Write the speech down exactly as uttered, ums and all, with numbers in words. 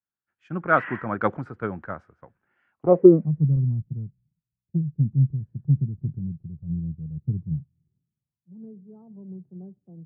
Și nu prea ascultăm, adică cum să stau eu în casă. Sau... Vreau să... Am păderea dumneavoastră, ce se întâmplă și cum se descurcă medicii de familie în ziua de azi? Bună ziua, vă mulțumesc pentru